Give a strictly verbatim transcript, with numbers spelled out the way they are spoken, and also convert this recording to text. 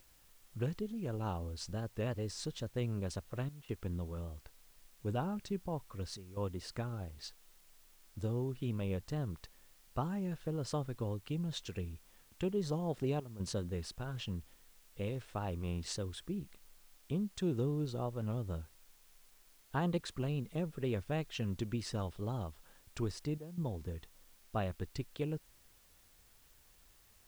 readily allows that there is such a thing as a friendship in the world, without hypocrisy or disguise, though he may attempt, by a philosophical chemistry, to dissolve the elements of this passion, if I may so speak, into those of another, and explain every affection to be self-love, twisted and moulded by a particular